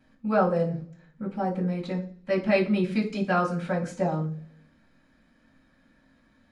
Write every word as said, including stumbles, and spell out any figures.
"Well then," replied the Major, "they paid me fifty thousand francs down."